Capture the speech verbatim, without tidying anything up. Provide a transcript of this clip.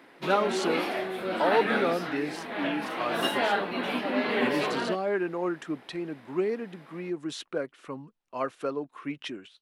Now, sir, all beyond this is artificial. It is desired in order to obtain a greater degree of respect from our fellow creatures.